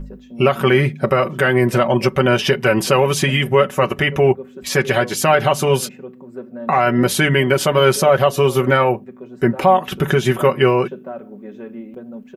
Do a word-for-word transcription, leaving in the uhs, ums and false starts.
Luckily, about going into that entrepreneurship then, so obviously you've worked for other people, you said you had your side hustles. I'm assuming that some of those side hustles have now been parked because you've got your